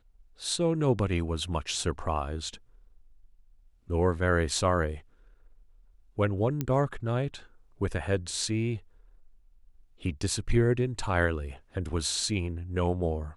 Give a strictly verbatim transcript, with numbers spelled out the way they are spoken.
so nobody was much surprised, nor very sorry, when one dark night, with a head sea, he disappeared entirely and was seen no more.